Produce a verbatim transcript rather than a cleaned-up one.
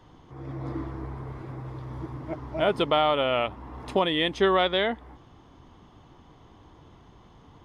That's about a twenty incher right there.